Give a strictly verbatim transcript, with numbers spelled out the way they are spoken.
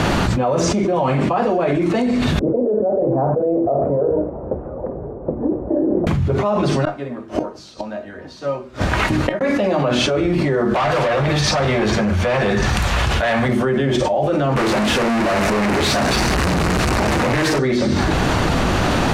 Now let's keep going. By the way, you think, you think there's nothing happening up here? The problem is we're not getting reports on that area. So everything I'm going to show you here, by the way, let me just tell you, has been vetted, and we've reduced all the numbers I'm showing you by forty percent. And here's the reason.